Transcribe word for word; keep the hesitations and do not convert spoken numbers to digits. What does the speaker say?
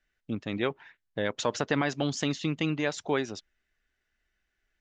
entendeu? É, o pessoal precisa ter mais bom senso e entender as coisas.